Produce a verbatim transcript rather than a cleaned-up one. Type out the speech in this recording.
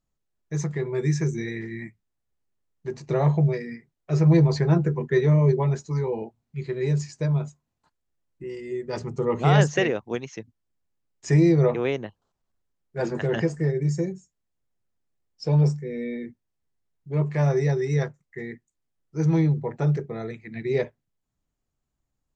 Eso que me dices de, de tu trabajo me hace muy emocionante porque yo igual estudio ingeniería en sistemas y las Ah, en metodologías que, serio, buenísimo. sí, Qué bro, buena. las metodologías que dices son las que veo cada día a día, que es muy importante para la ingeniería.